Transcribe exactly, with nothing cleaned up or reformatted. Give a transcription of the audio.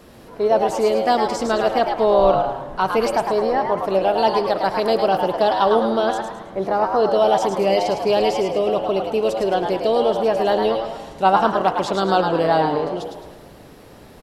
Querida Presidenta, muchísimas gracias por hacer esta feria, por celebrarla aquí en Cartagena y por acercar aún más el trabajo de todas las entidades sociales y de todos los colectivos que durante todos los días del año trabajan por las personas más vulnerables.